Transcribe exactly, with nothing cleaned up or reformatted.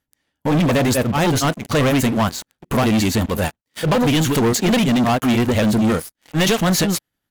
Or mean by that is that the Bible does not declare everything at once. To provide an easy example of that. The Bible begins with the words, in the beginning God created the heavens and the earth. And then just one sentence,